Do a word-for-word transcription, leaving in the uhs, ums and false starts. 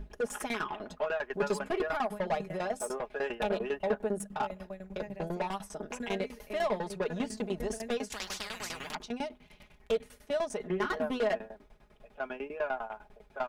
the sound, which is pretty powerful like this, and it opens up, it blossoms, and it fills what used to be this space right here where you're watching it, it fills it, not via... Esta medida está